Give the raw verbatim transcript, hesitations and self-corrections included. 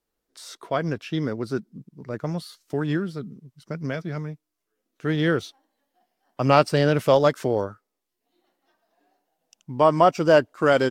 it's quite an achievement. Was it like almost four years that you spent in Matthew? How many? Three years. I'm not saying that it felt like four, but much of that credit